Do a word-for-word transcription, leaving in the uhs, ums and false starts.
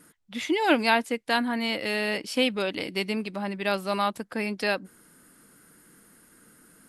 Düşünüyorum gerçekten hani e, şey böyle dediğim gibi hani biraz zanaata kayınca